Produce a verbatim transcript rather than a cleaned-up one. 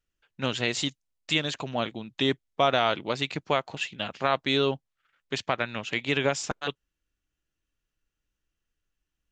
No sé si tienes como algún tip para algo así que pueda cocinar rápido, pues para no seguir gastando.